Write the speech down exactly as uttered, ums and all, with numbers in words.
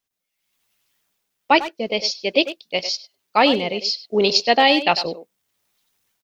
Patjadest ja tekkidest Kaineris unistada ei tasu.